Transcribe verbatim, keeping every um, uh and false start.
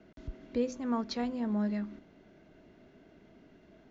песня молчание моря